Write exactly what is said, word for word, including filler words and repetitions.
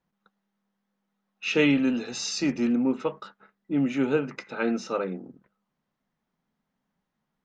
Cayel lhes Sidi Lmufeq imjuhad deg tɛinsṛin.